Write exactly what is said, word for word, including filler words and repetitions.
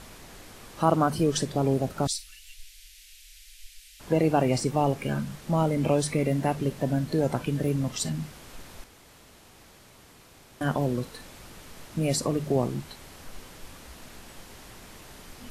Harmaat hiukset valuivat kasvoille. Veri värjäsi valkean, maalin roiskeiden täplittämän työtakin rinnuksen. Enää ollut. Mies oli kuollut.